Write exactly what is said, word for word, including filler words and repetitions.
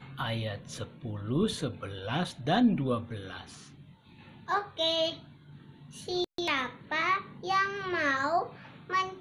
ayat sepuluh, sebelas, dan dua belas. Oke, siapa yang mau men